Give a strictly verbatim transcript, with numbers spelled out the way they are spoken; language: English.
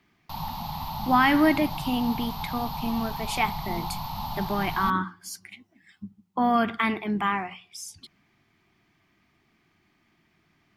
"Why would a king be talking with a shepherd?" the boy asked, awed and embarrassed.